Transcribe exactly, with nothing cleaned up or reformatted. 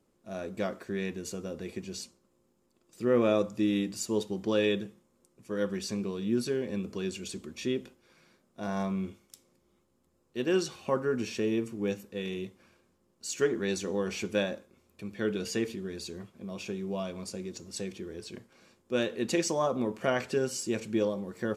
uh, got created so that they could just throw out the disposable blade for every single user, and the blades are super cheap. Um, it is harder to shave with a straight razor or a chevette compared to a safety razor, and I'll show you why once I get to the safety razor. But it takes a lot more practice. You have to be a lot more careful